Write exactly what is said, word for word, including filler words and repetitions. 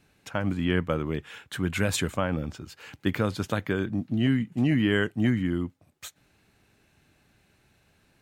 time of the year, by the way, to address your finances, because it's like a new new year, new you.